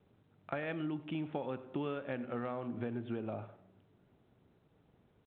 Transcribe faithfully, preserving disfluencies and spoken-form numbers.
I am looking for a tour and around Venezuela.